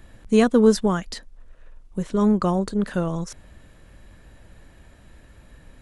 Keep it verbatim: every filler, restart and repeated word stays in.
The other was white, with long golden curls.